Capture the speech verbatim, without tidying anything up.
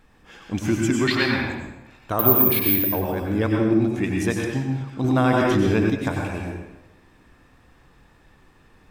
und führt zu Überschwemmungen. Dadurch entsteht auch ein Nährboden für Insekten und Nagetiere, die Krankheiten.